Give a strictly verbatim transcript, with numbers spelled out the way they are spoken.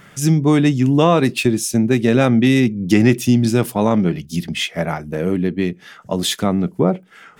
Bizim böyle yıllar içerisinde gelen bir genetiğimize falan böyle girmiş herhalde. Öyle bir alışkanlık var.